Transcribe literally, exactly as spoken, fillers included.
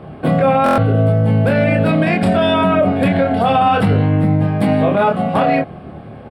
God made the mixer picking hard, so that honey